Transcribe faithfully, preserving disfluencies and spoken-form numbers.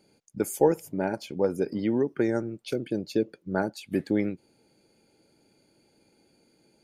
The fourth match was the European Championship match between